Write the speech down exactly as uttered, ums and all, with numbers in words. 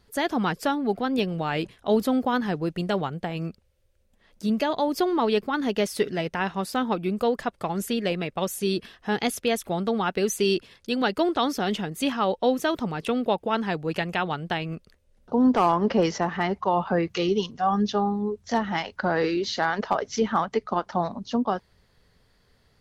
者同埋張護軍認為澳中關係會變得穩定。研究澳中貿易關係嘅雪梨大學商學院高級講師李薇博士向 S B S 廣東話表示，認為工黨上場之後，澳洲同埋中國關係會更加穩定。工黨其實喺過去幾年當中，即係佢上台之後，的確同中國